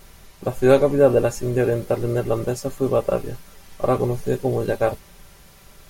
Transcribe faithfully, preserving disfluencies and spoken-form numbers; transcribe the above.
La ciudad capital de las Indias Orientales Neerlandesas fue Batavia, ahora conocida como Yakarta.